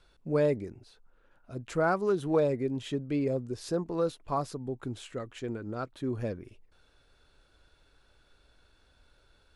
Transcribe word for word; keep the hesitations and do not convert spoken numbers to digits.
Wagons. A traveler's wagon should be of the simplest possible construction and not too heavy.